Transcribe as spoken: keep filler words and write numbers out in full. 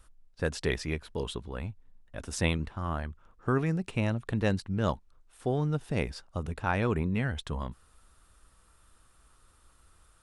said Stacy explosively, at the same time hurling the can of condensed milk full in the face of the coyote nearest to him.